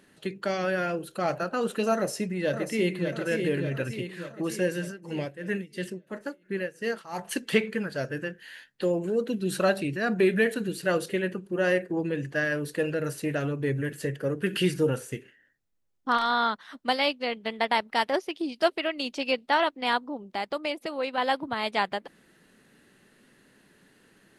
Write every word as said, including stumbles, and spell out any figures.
Plastic का या उसका आता था, उसके साथ रस्सी दी जाती थी एक मीटर या डेढ़ मीटर की, उसे ऐसे ऐसे घुमाते थे नीचे से ऊपर तक, फिर ऐसे हाथ से फेंक के नचाते थे। तो वो तो दूसरा चीज है। बेब्लेड तो दूसरा है, उसके लिए तो पूरा एक वो मिलता है, उसके अंदर रस्सी डालो, बेब्लेड सेट करो, फिर खींच दो रस्सी। हाँ, मतलब एक डंडा टाइप का आता है, उससे खींच दो फिर वो नीचे गिरता है और अपने आप घूमता है, तो मेरे से वही वाला घुमाया जाता था।